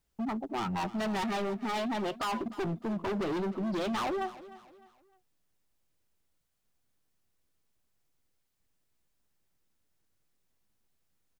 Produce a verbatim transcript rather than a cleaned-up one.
không có món ngọt nên là hai hai hai mẹ con cũng cùng chung khẩu vị luôn, cũng dễ nấu á.